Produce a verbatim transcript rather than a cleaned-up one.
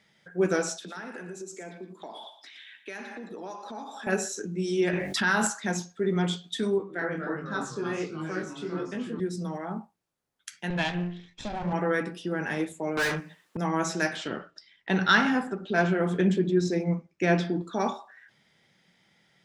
with us tonight, and this is Gertrud Koch. Gertrud Koch has the task, has pretty much two very important tasks today. First, she will introduce Nora, and then she will moderate the Q and A following Nora's lecture. And I have the pleasure of introducing Gertrud Koch.